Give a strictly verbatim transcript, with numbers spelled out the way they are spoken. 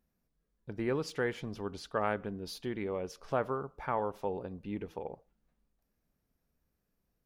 The illustrations were described in the studio as clever, powerful, and beautiful.